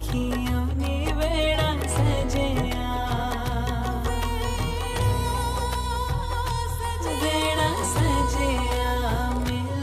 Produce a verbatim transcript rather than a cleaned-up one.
अखियों ने बेड़ा सजया बेड़ा सजया।